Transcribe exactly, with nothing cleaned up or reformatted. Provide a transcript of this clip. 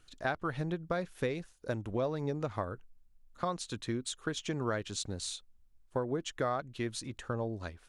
apprehended by faith and dwelling in the heart, constitutes Christian righteousness, for which God gives eternal life.